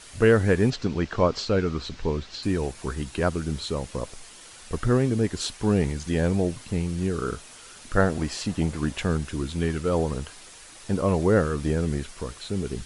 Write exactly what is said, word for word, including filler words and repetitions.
Bear had instantly caught sight of the supposed seal, for he gathered himself up, preparing to make a spring as the animal came nearer, apparently seeking to return to his native element, and unaware of the enemy's proximity.